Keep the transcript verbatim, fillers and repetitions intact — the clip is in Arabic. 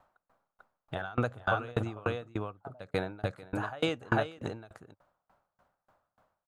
يعني عندك الحرية دي الحرية دي برضه، لكن إنك تحيد إنك إنك